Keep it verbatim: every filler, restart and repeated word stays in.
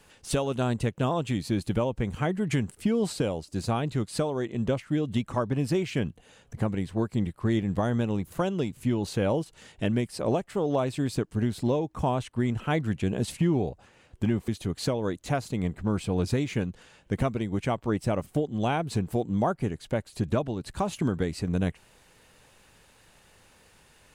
Celodyne Technologies is developing hydrogen fuel cells designed to accelerate industrial decarbonization. The company is working to create environmentally friendly fuel cells and makes electrolyzers that produce low-cost green hydrogen as fuel. The new is to accelerate testing and commercialization. The company, which operates out of Fulton Labs in Fulton Market, expects to double its customer base in the next